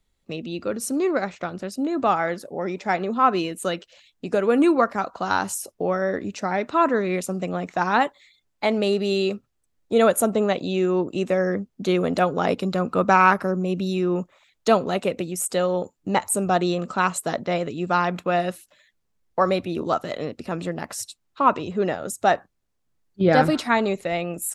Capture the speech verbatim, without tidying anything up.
maybe you go to some new restaurants or some new bars, or you try new hobbies. Like you go to a new workout class, or you try pottery or something like that. And maybe, you know, it's something that you either do and don't like and don't go back, or maybe you don't like it, but you still met somebody in class that day that you vibed with, or maybe you love it and it becomes your next hobby. Who knows? But yeah, definitely try new things.